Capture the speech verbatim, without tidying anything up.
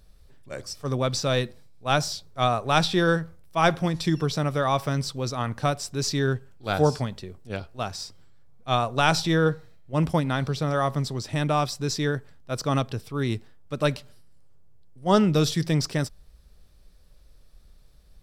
Flex. For the website. Last uh, last year, five point two percent of their offense was on cuts. This year, Less. four point two. Yeah. Less. Uh, last year, one point nine percent of their offense was handoffs. This year, that's gone up to three. But, like, one, those two things cancel.